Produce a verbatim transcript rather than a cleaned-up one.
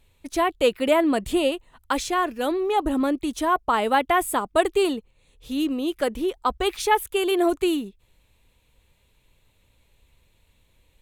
च्या टेकड्यांमध्ये अशा रम्य भ्रमंतीच्या पायवाटा सापडतील ही मी कधी अपेक्षाच केली नव्हती.